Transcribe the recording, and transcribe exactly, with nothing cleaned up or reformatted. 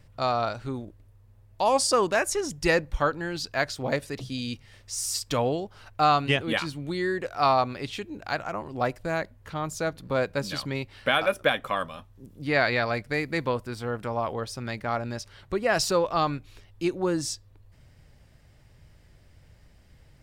uh, who also, that's his dead partner's ex-wife that he stole, um, yeah. which yeah. is weird. Um, it shouldn't, I, I don't like that concept, but that's no. just me. Bad. That's uh, bad karma. Yeah, yeah, like they, they both deserved a lot worse than they got in this. But yeah, so um, it was...